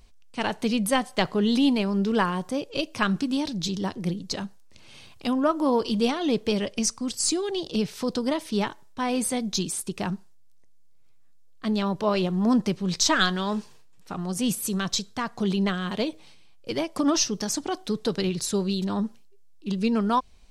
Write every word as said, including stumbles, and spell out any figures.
caratterizzati da colline ondulate e campi di argilla grigia. È un luogo ideale per escursioni e fotografia paesaggistica. Andiamo poi a Montepulciano, famosissima città collinare, ed è conosciuta soprattutto per il suo vino. Il vino no